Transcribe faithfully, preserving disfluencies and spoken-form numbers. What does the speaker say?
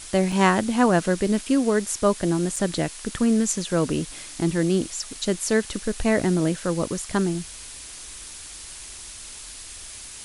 There had, however, been a few words spoken on the subject between Missus Roby and her niece, which had served to prepare Emily for what was coming.